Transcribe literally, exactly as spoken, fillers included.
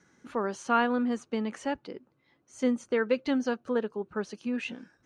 for asylum has been accepted, since they're victims of political persecution.